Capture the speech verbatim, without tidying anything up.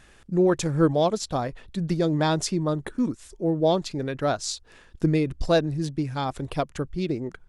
Nor to her modest eye did the young man seem uncouth or wanting in address. The maid pled in his behalf and kept repeating,